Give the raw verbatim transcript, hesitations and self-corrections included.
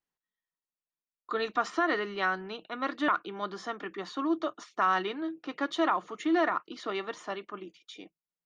Con il passare degli anni emergerà in modo sempre più assoluto Stalin che caccerà o fucilerà i suoi avversari politici.